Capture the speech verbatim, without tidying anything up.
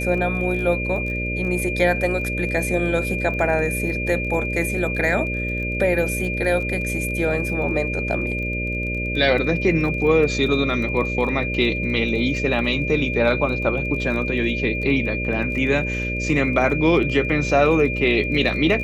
suena muy loco y ni siquiera tengo explicación lógica para decirte por qué sí lo creo, pero sí creo que existió en su momento también. La verdad es que no puedo decirlo de una mejor forma que me leíste la mente, literal, cuando estaba escuchándote yo dije, hey, la Atlántida. Sin embargo, yo he pensado de que, mira, mira